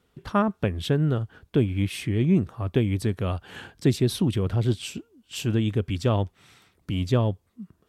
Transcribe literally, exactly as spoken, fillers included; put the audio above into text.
它本身呢，对于学运啊，对于这个这些诉求，它是持持的一个比较比较